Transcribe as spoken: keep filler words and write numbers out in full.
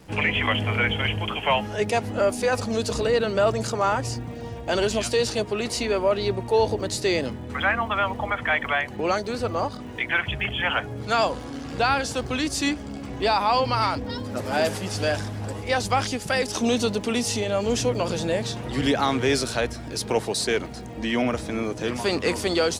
Politie, was dat er een spoedgeval? Ik heb uh, veertig minuten geleden een melding gemaakt. En er is nog steeds geen politie, we worden hier bekogeld met stenen. We zijn onderweg, we komen even kijken bij. Hoe lang duurt dat nog? Ik durf je het niet te zeggen. Nou, daar is de politie. Ja, hou me aan. Hij fietst weg. Eerst wacht je vijftig minuten op de politie en dan doen ze ook nog eens niks. Jullie aanwezigheid is provocerend. Die jongeren vinden dat helemaal... Ik vind, ik vind juist